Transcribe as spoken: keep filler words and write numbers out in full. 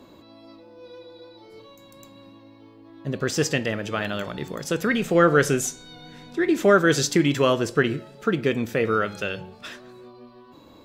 And the persistent damage by another one d four. So three d four versus three d four versus two d twelve is pretty pretty good in favor of the